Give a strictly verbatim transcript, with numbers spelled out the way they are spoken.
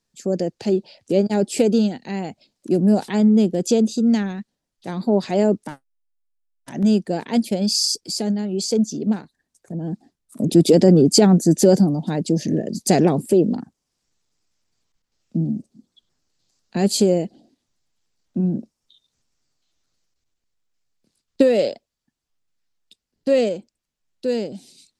说的，他别人要确定哎有没有安那个监听呐、啊，然后还要把把那个安全相当于升级嘛，可能就觉得你这样子折腾的话就是在浪费嘛。嗯，而且嗯对对对